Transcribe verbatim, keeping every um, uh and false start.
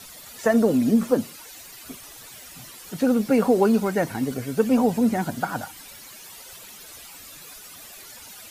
煽动民愤。这个背后我一会儿再谈这个事，这背后风险很大的。